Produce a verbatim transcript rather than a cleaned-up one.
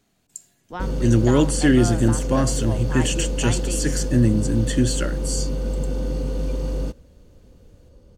In the World Series against Boston, he pitched just six innings in two starts.